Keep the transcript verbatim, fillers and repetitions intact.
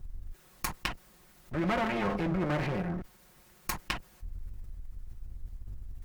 Dwe mar ariyo en dwe mar hera.